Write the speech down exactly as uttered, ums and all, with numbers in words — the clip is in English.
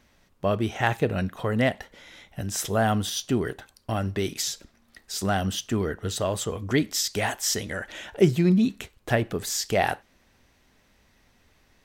Bobby Hackett on cornet, and Slam Stewart on bass. Slam Stewart was also a great scat singer, a unique type of scat.